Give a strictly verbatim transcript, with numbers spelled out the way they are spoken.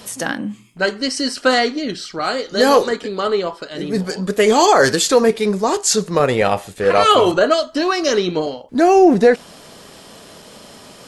it's done. Like, this is fair use, right? They're no, not making money off it anymore. But, but they are. They're still making lots of money off of it. No, of... they're not doing anymore. No, they're...